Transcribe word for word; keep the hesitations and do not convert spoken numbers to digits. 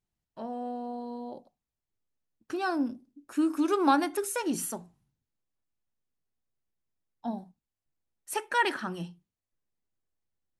어, 그냥 그 그룹만의 특색이 있어. 어, 색깔이 강해.